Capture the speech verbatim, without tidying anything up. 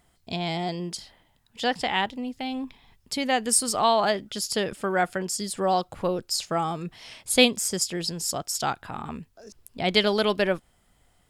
And would you like to add anything to that? This was all, uh, just to for reference, these were all quotes from saints sisters and sluts dot com. I did a little bit of